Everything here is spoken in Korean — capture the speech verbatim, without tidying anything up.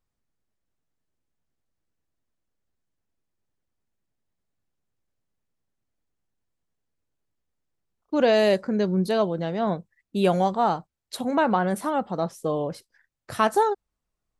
그래. 근데 문제가 뭐냐면 이 영화가 정말 많은 상을 받았어. 시- 가장